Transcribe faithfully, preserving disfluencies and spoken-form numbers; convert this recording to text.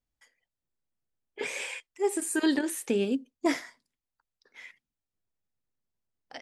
Das ist so lustig.